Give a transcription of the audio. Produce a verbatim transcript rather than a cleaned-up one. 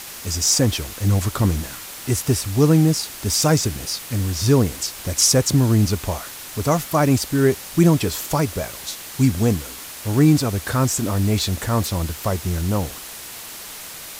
is essential in overcoming them. It's this willingness, decisiveness, and resilience that sets Marines apart. With our fighting spirit, we don't just fight battles, we win them. Marines are the constant our nation counts on to fight the unknown.